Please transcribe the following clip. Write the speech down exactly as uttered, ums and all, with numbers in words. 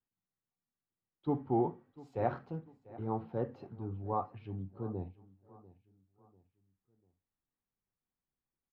Topeau, certes, et en fait, de voix je m'y connais.